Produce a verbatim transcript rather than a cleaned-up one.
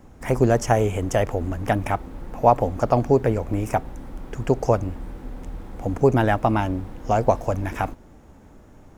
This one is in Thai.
ให้คุณรัชชัยเห็นใจผมเหมือนกันครับเพราะว่าผมก็ต้องพูดประโยคนี้กับทุกๆคนผมพูดมาแล้วประมาณร้อยกว่าคนนะครับ